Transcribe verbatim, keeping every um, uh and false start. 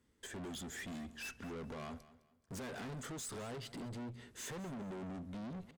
Philosophie spürbar. Sein Einfluss reicht in die Phänomenologie